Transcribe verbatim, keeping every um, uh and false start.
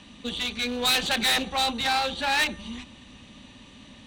Seeking once again from the outside.